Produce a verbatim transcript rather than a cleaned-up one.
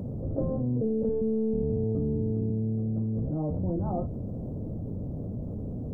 And I'll point out